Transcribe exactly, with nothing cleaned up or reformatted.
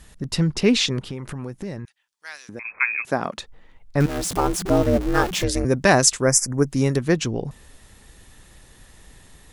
The temptation came from within rather than without, and the responsibility of not choosing the best rested with the individual.